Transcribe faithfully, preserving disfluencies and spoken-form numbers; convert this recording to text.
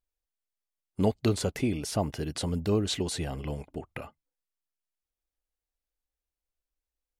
Något dunsar till samtidigt som en dörr slås igen långt borta.